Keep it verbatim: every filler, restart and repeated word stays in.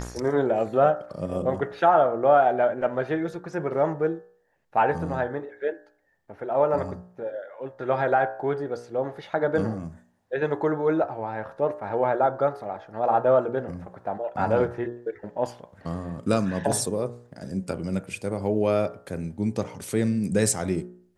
السنين اللي قبلها. ما اه. كنتش اعرف اللي هو ل- لما جاي يوسف كسب الرامبل فعرفت انه اه. هيمين ايفنت. ففي الاول انا اه. كنت قلت اللي هو هيلاعب كودي، بس اللي هو مفيش حاجه بينهم. اه. لقيت ان كله بيقول لا هو هيختار، فهو هيلاعب جانسر عشان هو العداوه اللي بينهم، اه. فكنت عمال عداوه اه. هيل بينهم اصلا. اه. لا، ما بص بقى، يعني انت بما انك مش متابع، هو كان جونتر حرفيا دايس عليه.